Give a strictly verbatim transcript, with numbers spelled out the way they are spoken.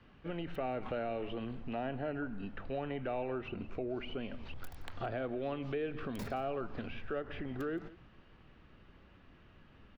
seventy-five thousand nine hundred twenty dollars and four cents. I have one bid from Kyler Construction Group